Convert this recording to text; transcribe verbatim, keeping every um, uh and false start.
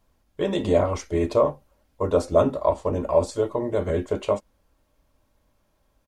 Wenige Jahre später wurde das Land auch von den Auswirkungen der Weltwirtschaft